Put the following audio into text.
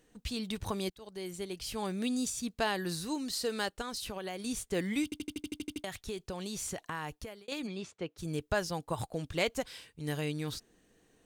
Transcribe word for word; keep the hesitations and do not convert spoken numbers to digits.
Pile du premier tour des élections municipales, zoom ce matin sur la liste L U T R qui est en lice à Calais, une liste qui n'est pas encore complète. Une réunion